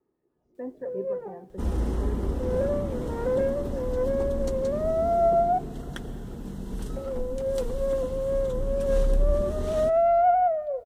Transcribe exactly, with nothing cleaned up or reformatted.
Spencer Abraham for